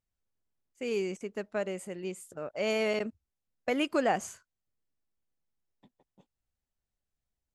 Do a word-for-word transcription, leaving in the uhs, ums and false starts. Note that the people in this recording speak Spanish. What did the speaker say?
Sí, sí te parece, listo. Eh, películas.